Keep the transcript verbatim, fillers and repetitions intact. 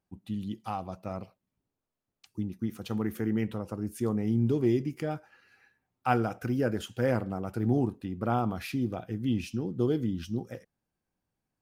tutti gli avatar. Quindi qui facciamo riferimento alla tradizione indo-vedica, alla triade superna, la Trimurti, Brahma, Shiva e Vishnu, dove Vishnu è